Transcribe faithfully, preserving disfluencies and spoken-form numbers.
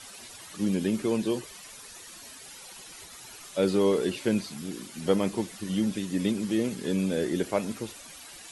Grüne Linke und so. Also ich finde, wenn man guckt, wie die Jugendlichen die Linken wählen, in äh, Elefantenkostümen,